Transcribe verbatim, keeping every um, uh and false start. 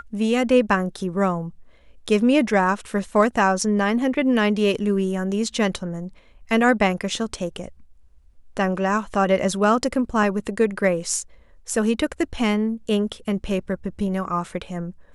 Via dei Banchi, Rome. Give me a draft for four thousand nine hundred ninety-eight louis on these gentlemen, and our banker shall take it." Danglars thought it as well to comply with the good grace, so he took the pen, ink, and paper Peppino offered him,